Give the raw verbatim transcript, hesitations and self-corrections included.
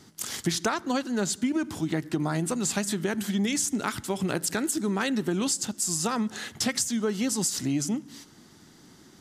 Wir starten heute in das Bibelprojekt gemeinsam. Das heißt, wir werden für die nächsten acht Wochen als ganze Gemeinde, wer Lust hat, zusammen Texte über Jesus lesen.